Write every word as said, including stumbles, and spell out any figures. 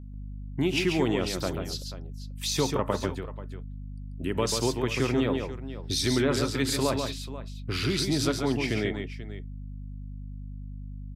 Ничего не останется, все пропадет. Небосвод почернел, земля затряслась, жизни закончены.